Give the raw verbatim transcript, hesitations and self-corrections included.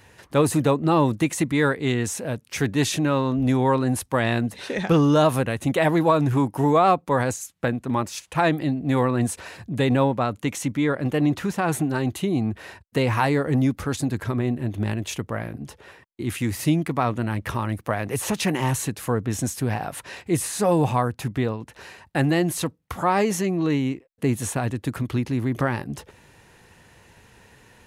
Those who don't know, Dixie beer is a traditional New Orleans brand, yeah. beloved. I think everyone who grew up or has spent much time in New Orleans, they know about Dixie beer. And then in two thousand nineteen, they hire a new person to come in and manage the brand. If you think about an iconic brand, it's such an asset for a business to have. It's so hard to build. And then surprisingly, they decided to completely rebrand.